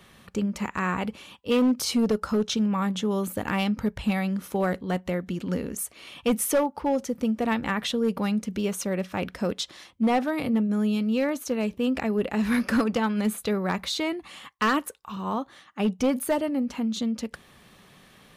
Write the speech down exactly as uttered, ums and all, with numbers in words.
to add into the coaching modules that I am preparing for Let There Be Luz. It's so cool to think that I'm actually going to be a certified coach. Never in a million years did I think I would ever go down this direction at all. I did set an intention to